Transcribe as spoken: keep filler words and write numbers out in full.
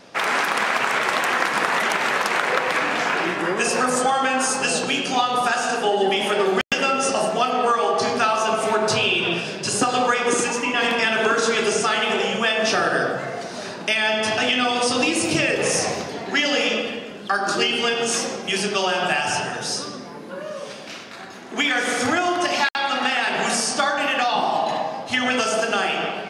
This performance, this week-long festival will be for the Rhythms of One World two thousand fourteen to celebrate the sixty-ninth anniversary of the signing of the U N Charter. And, uh, you know, so these kids really are Cleveland's musical ambassadors. We are thrilled to have the man who started it all here with us tonight.